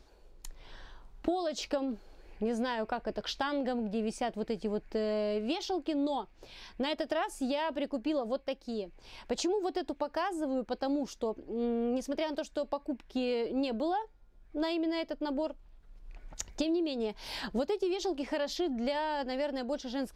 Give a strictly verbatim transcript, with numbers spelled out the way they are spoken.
полочкам, не знаю, как это, к штангам, где висят вот эти вот э, вешалки, но на этот раз я прикупила вот такие. Почему вот эту показываю? Потому что, несмотря на то, что покупки не было на именно этот набор, тем не менее, вот эти вешалки хороши для, наверное, больше женской